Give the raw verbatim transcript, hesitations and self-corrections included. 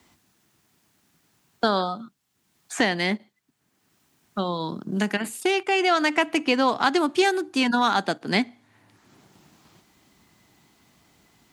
そう。そうやね。そう。だから正解ではなかったけど、あ、でもピアノっていうのは当たったね。